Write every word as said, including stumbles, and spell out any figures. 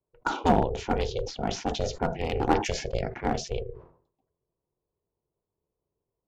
cold from a heat source such as propane, electricity, or kerosene.